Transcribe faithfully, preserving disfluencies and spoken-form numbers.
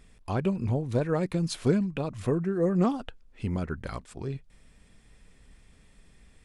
"I don't know whether I can swim dot further or not," he muttered doubtfully.